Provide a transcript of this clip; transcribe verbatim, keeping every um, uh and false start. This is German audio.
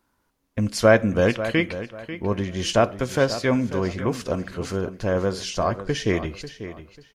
Im Zweiten Weltkrieg wurde die Stadtbefestigung durch Luftangriffe teilweise stark beschädigt.